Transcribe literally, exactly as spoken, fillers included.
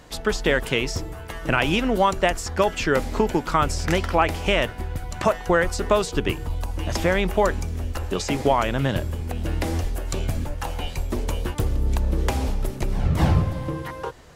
per staircase, and I even want that sculpture of Kukulkan's snake-like head put where it's supposed to be. That's very important. You'll see why in a minute.